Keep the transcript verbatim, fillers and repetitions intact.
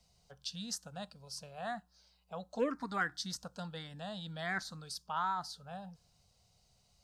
artista, né, que você é, é o corpo do artista também, né, imerso no espaço, né?